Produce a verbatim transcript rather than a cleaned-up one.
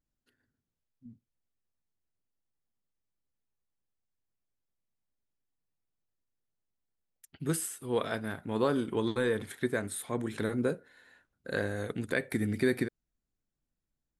بص، هو انا موضوع ال- والله يعني فكرتي عن الصحاب والكلام ده، آه متاكد ان كده كده